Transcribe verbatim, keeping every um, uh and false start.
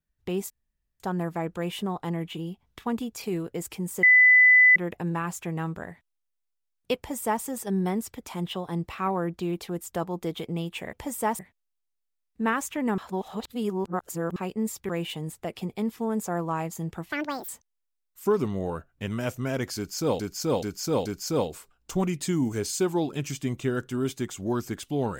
based on their vibrational energy, twenty-two is considered a master number. It possesses immense potential and power due to its double-digit nature. Possessor. Master number heightened inspirations that can influence our lives in profound ways. Furthermore, in mathematics itself, itself, itself, itself, twenty-two has several interesting characteristics worth exploring.